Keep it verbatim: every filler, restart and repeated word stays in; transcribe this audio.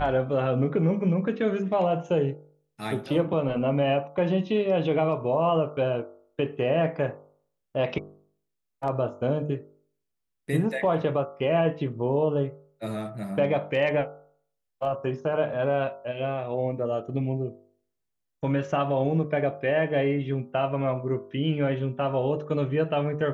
Caramba, eu nunca, nunca, nunca tinha ouvido falar disso aí. Ah, Eu tinha, pô, então. na, na minha época a gente eh, jogava bola, pe- peteca, é, que bastante. Fiz Peteca. esporte, é basquete, vôlei, Aham, aham. pega-pega. Nossa, isso era, era, era a onda lá. Todo mundo começava um no pega-pega, aí juntava mais um grupinho, aí juntava outro. Quando via, tava um intervalo.